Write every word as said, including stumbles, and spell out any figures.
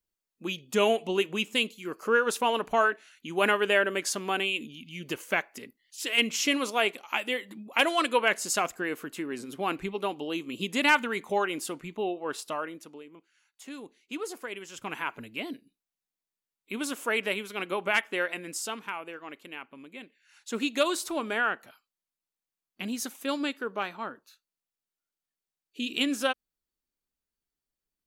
We don't believe, we think your career was falling apart. You went over there to make some money. You, you defected. And Shin was like, I, there, I don't want to go back to South Korea for two reasons. One, people don't believe me. He did have the recording, so people were starting to believe him. Two, he was afraid it was just going to happen again. He was afraid that he was going to go back there and then somehow they're going to kidnap him again. So he goes to America, and he's a filmmaker by heart. He ends up